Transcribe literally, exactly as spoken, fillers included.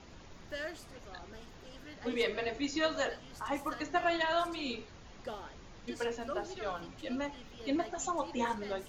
Muy bien, beneficios de... Ay, ¿por qué está rayado mi, mi presentación? ¿Quién me, quién me está saboteando aquí?